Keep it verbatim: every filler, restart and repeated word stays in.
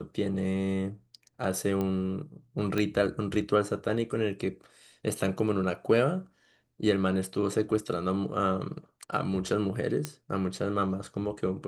tiene, hace un, un ritual, un ritual satánico en el que están como en una cueva y el man estuvo secuestrando a, mu- a- a muchas mujeres, a muchas mamás como que un